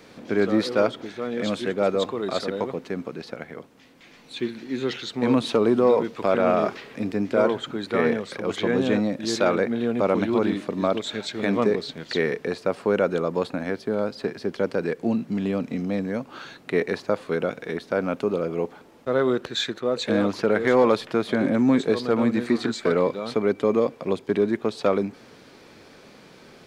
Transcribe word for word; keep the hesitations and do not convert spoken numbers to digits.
periodista, hemos llegado hace poco tiempo de Sarajevo. Hemos salido para intentar que el oslobođenje sale, para mejor informar gente que está fuera de la Bosnia y Herzegovina. Se, se trata de un millón y medio que está fuera, está en toda la Europa. En el Sarajevo la situación es muy, está muy difícil, pero sobre todo los periódicos salen